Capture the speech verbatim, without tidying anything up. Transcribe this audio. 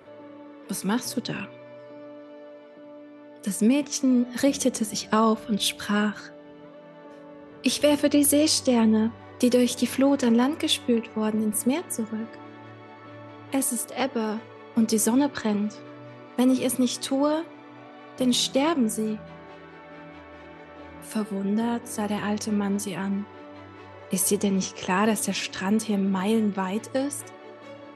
Was machst du da?« Das Mädchen richtete sich auf und sprach: »Ich werfe die Seesterne, die durch die Flut an Land gespült wurden, ins Meer zurück. Es ist Ebbe und die Sonne brennt. Wenn ich es nicht tue, dann sterben sie.« Verwundert sah der alte Mann sie an. »Ist dir denn nicht klar, dass der Strand hier meilenweit ist?